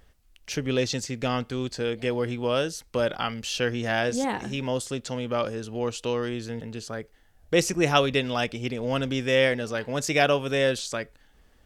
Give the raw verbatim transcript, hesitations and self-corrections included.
tribulations he'd gone through to get where he was, but I'm sure he has. Yeah. He mostly told me about his war stories and, and just like basically how he didn't like it. He didn't want to be there, and it was like once he got over there, it's just like